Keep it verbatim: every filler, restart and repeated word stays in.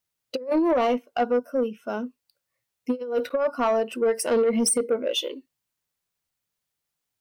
During the life of a Khalifa, the Electoral College works under his supervision.